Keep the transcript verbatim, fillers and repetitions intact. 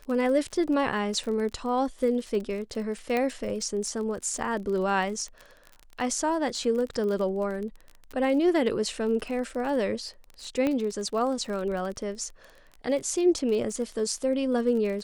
When I lifted my eyes from her tall, thin figure to her fair face and somewhat sad blue eyes, I saw that she looked a little worn, but I knew that it was from care for others, strangers as well as her own relatives, and it seemed to me as if those thirty loving years